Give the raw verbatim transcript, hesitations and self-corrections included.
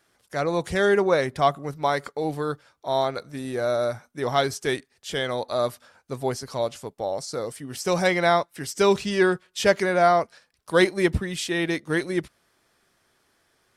got a little carried away talking with Mike over on the uh, the Ohio State channel of the Voice of College Football. So if you were still hanging out, if you're still here checking it out, greatly appreciate it. Greatly appreciate